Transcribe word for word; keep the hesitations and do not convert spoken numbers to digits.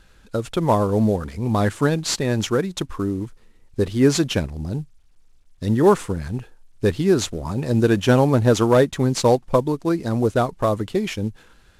of tomorrow morning, my friend stands ready to prove that he is a gentleman, and your friend that he is one, and that a gentleman has a right to insult publicly and without provocation